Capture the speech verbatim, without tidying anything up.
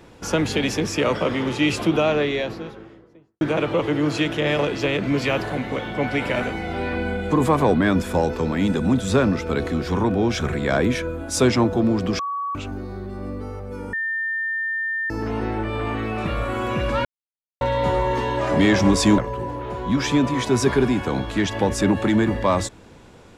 Sam ser essencial para a biologia, estudar a essas, estudar a própria biologia, que ela já é demasiado complicada. Provavelmente faltam ainda muitos anos para que os robôs reais sejam como os dos mesmo assim, e os cientistas acreditam que este pode ser o primeiro passo